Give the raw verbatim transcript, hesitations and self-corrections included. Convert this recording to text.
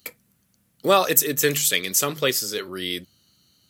Well, it's it's interesting. In some places it reads,